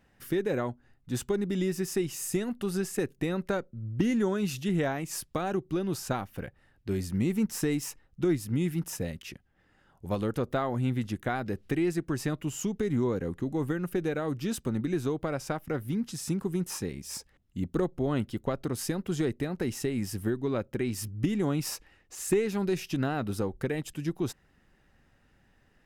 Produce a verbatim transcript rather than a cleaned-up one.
federal disponibilize seiscentos e setenta bilhões de reais para o Plano Safra dois mil e vinte e seis a dois mil e vinte e sete. O valor total reivindicado é treze por cento superior ao que o governo federal disponibilizou para a safra vinte e cinco vinte e seis e propõe que quatrocentos e oitenta e seis vírgula três bilhões sejam destinados ao crédito de custeio